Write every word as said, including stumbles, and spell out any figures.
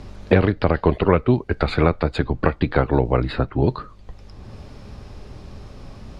Herritarrak kontrolatu eta zelatatzeko praktika globalizatuok?